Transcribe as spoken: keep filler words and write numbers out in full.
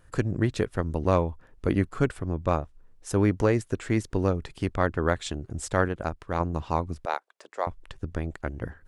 Couldn't reach it from below, but you could from above, so we blazed the trees below to keep our direction and started up round the hog's back to drop to the bank under.